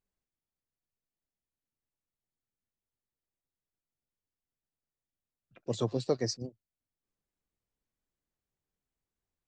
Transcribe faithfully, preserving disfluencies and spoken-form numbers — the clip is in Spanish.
Por supuesto que sí.